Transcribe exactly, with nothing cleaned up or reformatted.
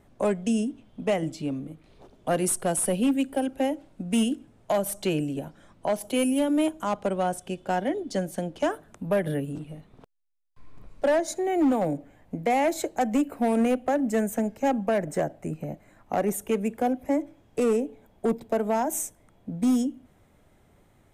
और D Belgium में। और इसका सही विकल्प है बी ऑस्ट्रेलिया। ऑस्ट्रेलिया में आप्रवास के कारण जनसंख्या बढ़ रही है। प्रश्न नौ, डैश अधिक होने पर जनसंख्या बढ़ जाती है और इसके विकल्प हैं ए उत्प्रवास, बी